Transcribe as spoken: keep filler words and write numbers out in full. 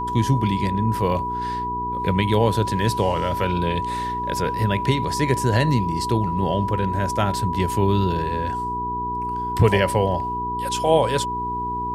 i Superligaen inden for, om ikke i år, så til næste år i hvert fald. Øh, altså, Henrik P., hvor sikkert tid han egentlig i stolen nu oven på den her start, som de har fået øh, på det her forår? Jeg tror, jeg